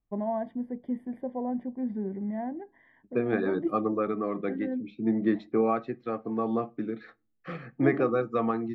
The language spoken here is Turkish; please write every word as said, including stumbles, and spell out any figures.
Bana o ağaç mesela kesilse falan çok üzülürüm yani. Değil mi? Ama Evet, bir anıların orada, evet, geçmişinin geçtiği o ağaç etrafında Allah bilir ne kadar zaman